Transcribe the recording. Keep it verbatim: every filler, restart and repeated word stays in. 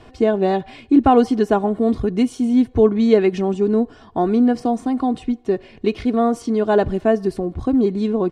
Pierre Vert. Il parle aussi de sa rencontre décisive pour lui avec Jean Giono. En mille neuf cent cinquante-huit, l'écrivain signera la préface de son premier livre